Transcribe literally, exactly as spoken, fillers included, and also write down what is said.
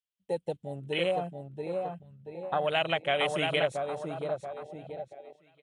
te, te pondría, te pondría, te pondría a volar la cabeza y dijeras,